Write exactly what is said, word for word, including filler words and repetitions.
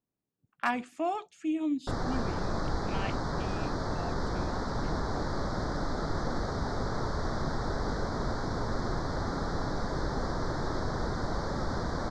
I thought the unscrewing might be automatic.